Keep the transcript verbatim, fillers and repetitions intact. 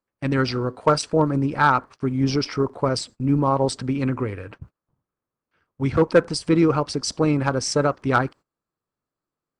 and there is a request form in the app for users to request new models to be integrated. We hope that this video helps explain how to set up the I